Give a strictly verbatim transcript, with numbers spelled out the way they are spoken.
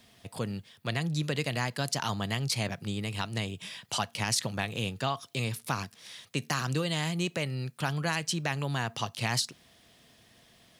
คนมานั่งยิ้มไปด้วยกันได้ก็จะเอามานั่งแชร์แบบนี้นะครับในพอดแคสต์ของแบงค์เองก็ยังไงฝากติดตามด้วยนะนี่เป็นครั้งแรกที่แบงค์ลงมาพอดแคสต์